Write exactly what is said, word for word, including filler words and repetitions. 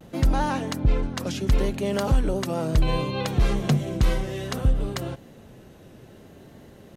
Cause you're taking all over me.